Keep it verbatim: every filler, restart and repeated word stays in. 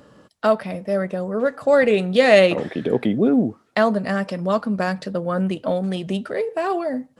Okay, there we go. We're recording. Yay. Okie dokie. Woo. Eldon Akin, welcome back to the one, the only, the Grave Hour.